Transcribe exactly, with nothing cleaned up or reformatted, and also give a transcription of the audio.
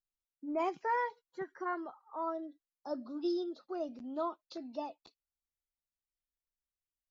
Never to come on a green twig not to get